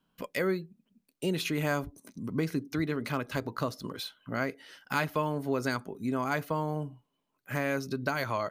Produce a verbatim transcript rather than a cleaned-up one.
every industry have basically three different kind of type of customers, right? iPhone, for example, you know, iPhone has the diehard.